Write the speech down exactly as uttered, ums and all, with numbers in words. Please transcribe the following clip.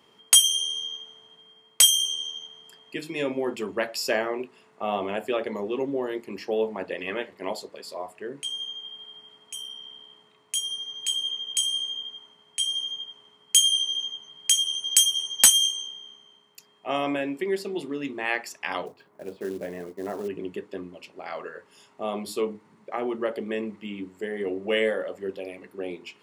Gives me a more direct sound, um, and I feel like I'm a little more in control of my dynamic. I can also play softer. Um, and finger cymbals really max out at a certain dynamic. You're not really going to get them much louder. Um, so I would recommend be very aware of your dynamic range.